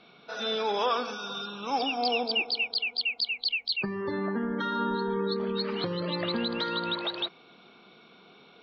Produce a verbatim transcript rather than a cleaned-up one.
والزبر